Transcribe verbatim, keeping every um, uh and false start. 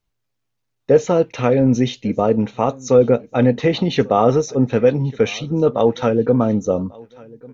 Deshalb teilen sich die beiden Fahrzeuge eine technische Basis und verwenden verschiedene Bauteile gemeinsam.